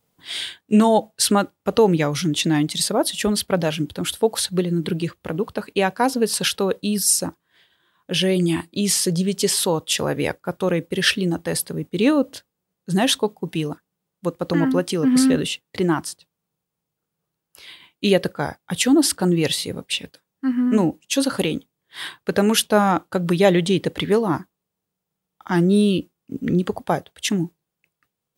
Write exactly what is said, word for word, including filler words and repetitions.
Но потом я уже начинаю интересоваться, что у нас с продажами, потому что фокусы были на других продуктах. И оказывается, что из, Женя, из девятисот человек, которые перешли на тестовый период, знаешь, сколько купила? Вот потом mm-hmm. оплатила mm-hmm. последующий. тринадцать. И я такая, а что у нас с конверсией вообще-то? Mm-hmm. Ну, что за хрень? Потому что как бы я людей-то привела, они не покупают. Почему?